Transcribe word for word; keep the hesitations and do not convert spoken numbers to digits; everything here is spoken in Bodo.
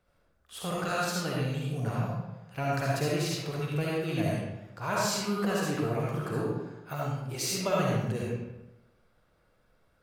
सरकार सोलायनायनि उनाव रांखान्थियारि सेक्टरनिफ्राय फैनाय गासिबो गाज्रि खौरांफोरखौ आं एसे बानाय मोनदों।